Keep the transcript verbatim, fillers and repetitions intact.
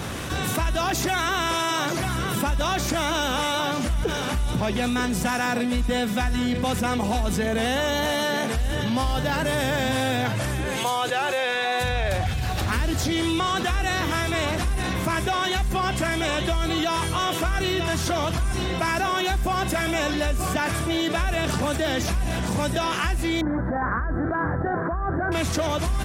فداشم فداشم پای من ضرر میده ولی بازم حاضره مادره مادره هرچی مادره همه فدای فاطمه دنیا آفریده شد برای فاطمه لذت میبره خودش خدا از این که از بعد فاطمه شد